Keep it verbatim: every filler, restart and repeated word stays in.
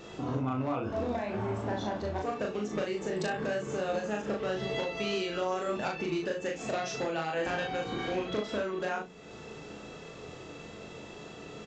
Manual. Nu mai există așa ceva. Foarte mulți părinți încearcă să găsească pentru copiii lor activități extrașcolare care presupun tot felul de